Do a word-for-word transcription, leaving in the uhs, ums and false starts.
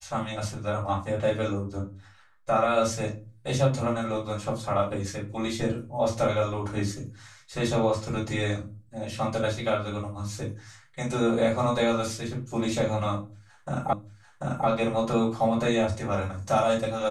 স্বামী আছে, যারা মাফিয়া টাইপের লোকজন তারা আছে, এইসব ধরনের লোকজন সব ছাড়া পেয়েছে, পুলিশের অস্ত্রাগার লুট হয়েছে, সেই সব অস্ত্র দিয়ে আহ, সন্ত্রাসী কার্যক্রম হচ্ছে। কিন্তু এখনো দেখা যাচ্ছে সে পুলিশ এখনো আহ, আহ, আগের মতো ক্ষমতায় আসতে পারে না, তারাই দেখা